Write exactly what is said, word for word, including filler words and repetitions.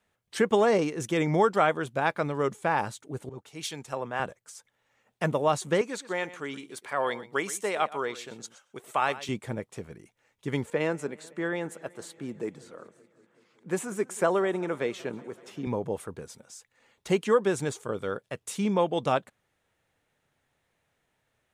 triple A is getting more drivers back on the road fast with location telematics. And the Las Vegas Grand Prix is powering race day operations with five G connectivity, giving fans an experience at the speed they deserve. This is accelerating innovation with T-Mobile for Business. Take your business further at T Mobile dot com.